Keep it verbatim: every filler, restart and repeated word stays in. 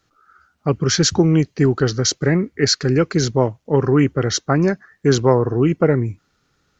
El procés cognitiu que es desprèn és que allò que és bo o roí per a Espanya és bo o roí per a mi.